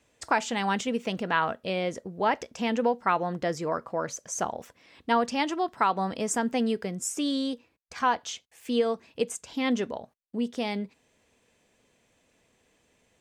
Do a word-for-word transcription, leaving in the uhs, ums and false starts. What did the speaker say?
Question I want you to be thinking about is, what tangible problem does your course solve? Now, a tangible problem is something you can see, touch, feel. It's tangible. We can